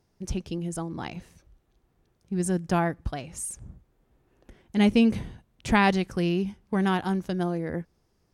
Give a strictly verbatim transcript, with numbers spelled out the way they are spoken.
and taking his own life. He was a dark place. And I think, tragically, we're not unfamiliar